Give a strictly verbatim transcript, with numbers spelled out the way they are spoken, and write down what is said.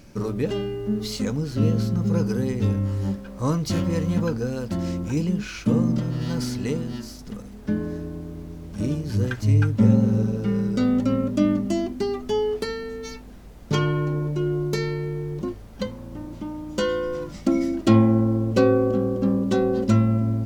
Рубя, всем известно про Грея, он теперь не богат и лишен наследства из-за тебя.